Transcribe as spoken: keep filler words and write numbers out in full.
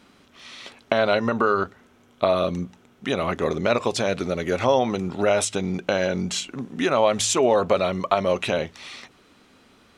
And I remember, um, you know, I go to the medical tent and then I get home and rest and, and you know, I'm sore, but I'm I'm okay.